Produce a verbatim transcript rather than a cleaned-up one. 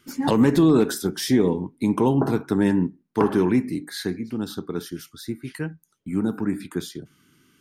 El mètode d'extracció inclou un tractament proteolític seguit d'una separació específica i una purificació.